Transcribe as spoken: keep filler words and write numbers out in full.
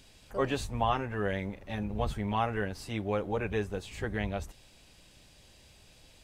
or just monitoring, and once we monitor and see what, what it is that's triggering us